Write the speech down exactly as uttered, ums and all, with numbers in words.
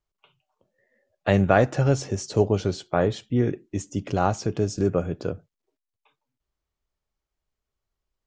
Ein weiteres historisches Beispiel ist die Glashütte Silberhütte.